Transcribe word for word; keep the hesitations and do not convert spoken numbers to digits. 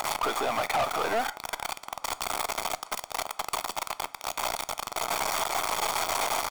quickly on my calculator.